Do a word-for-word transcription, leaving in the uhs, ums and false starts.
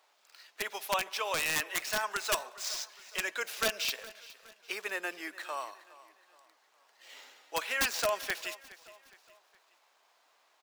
People find joy in exam results, in a good friendship, even in a new car. Well, here in Psalm fifty,